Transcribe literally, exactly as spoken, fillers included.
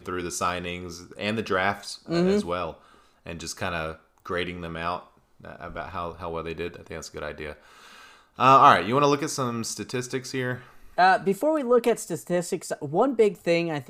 through the signings and the drafts mm-hmm. as well, and just kind of grading them out about how, how well they did. I think that's a good idea. Uh, all right, you want to look at some statistics here? Uh, before we look at statistics, one big thing I, th-